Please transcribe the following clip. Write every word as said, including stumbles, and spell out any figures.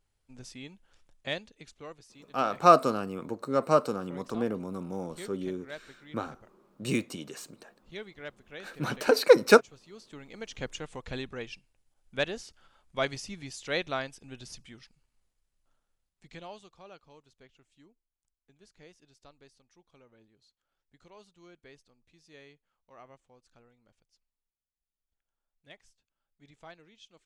あ、パートナーに僕がパートナーに求めるものもそういうまあビューティーですみたいな。まあ確かにちょっと。That is why we see these straight lines in the distribution. We can also color code the spectral view. In this case, it is done based on true color values. We could also do it based on P C A or other false coloring methods. Next, we define a region of